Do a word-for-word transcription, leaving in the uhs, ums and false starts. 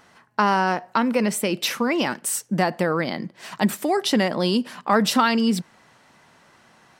uh, I'm going to say, trance that they're in. Unfortunately, our Chinese